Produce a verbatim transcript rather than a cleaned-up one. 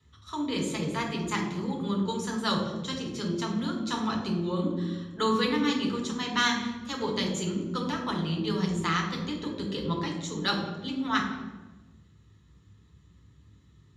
Không để xảy ra tình trạng thiếu hụt nguồn cung xăng dầu cho thị trường trong nước trong mọi tình huống. Đối với năm hai nghìn không trăm hai mươi ba, theo Bộ Tài chính, công tác quản lý điều hành giá cần tiếp tục thực hiện một cách chủ động, linh hoạt,